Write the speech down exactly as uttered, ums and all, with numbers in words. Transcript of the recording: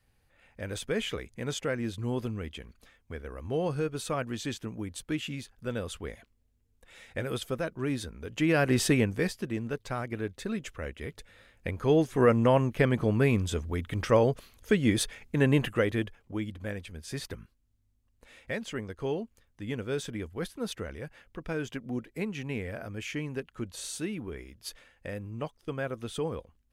And especially in Australia's northern region, where there are more herbicide-resistant weed species than elsewhere. And it was for that reason that G R D C invested in the Targeted Tillage Project and called for a non-chemical means of weed control for use in an integrated weed management system. Answering the call, the University of Western Australia proposed it would engineer a machine that could see weeds and knock them out of the soil,